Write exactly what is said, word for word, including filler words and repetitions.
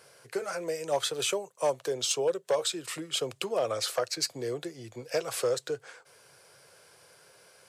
begynder han med en observation om den sorte boks i et fly, som du, Anders, faktisk nævnte i den allerførste